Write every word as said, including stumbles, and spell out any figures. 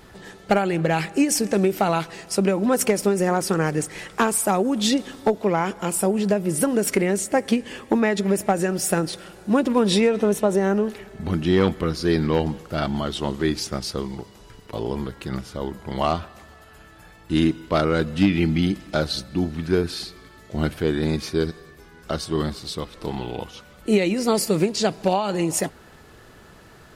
Para lembrar isso e também falar sobre algumas questões relacionadas à saúde ocular, à saúde da visão das crianças, está aqui o médico Vespasiano Santos. Muito bom dia, doutor Vespasiano. Bom dia, é um prazer enorme estar mais uma vez na saúde, falando aqui na Saúde no Ar, e para dirimir as dúvidas com referência às doenças oftalmológicas. E aí os nossos ouvintes já podem se